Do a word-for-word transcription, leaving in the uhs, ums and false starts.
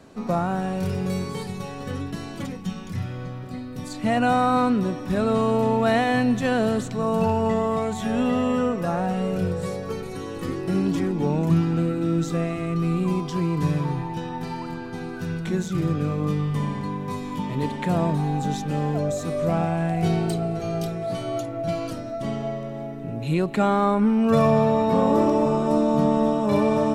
Its head on the pillow and just close your eyes, and you won't lose any dreaming, 'cause you know, and it comes as no surprise. And he'll come roll